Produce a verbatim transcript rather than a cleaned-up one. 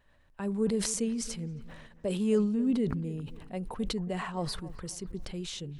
I would have seized him, but he eluded me and quitted the house with precipitation.